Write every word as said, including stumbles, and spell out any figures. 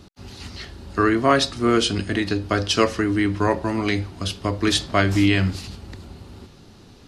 A revised version edited by Geoffrey V. Bromley was published by V M.